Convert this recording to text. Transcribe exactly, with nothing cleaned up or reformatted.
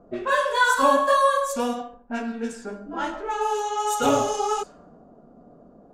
Stop, stop and listen. My throat. Stop.